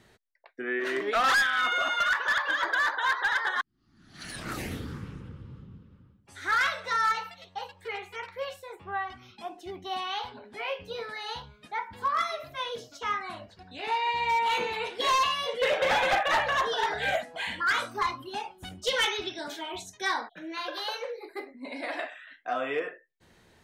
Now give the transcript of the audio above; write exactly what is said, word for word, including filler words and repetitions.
Three. Oh! Hi guys, it's Princess Princess World, and today we're doing the pie face challenge. Yay! And yay! We my cousins. Do you want to go first? Go, Megan. Elliot.